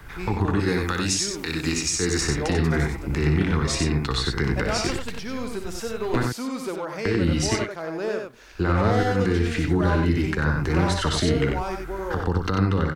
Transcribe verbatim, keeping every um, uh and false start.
ocurrida en París el dieciséis de septiembre de mil novecientos setenta y siete. Él y la más grande figura lírica de nuestro siglo, aportando al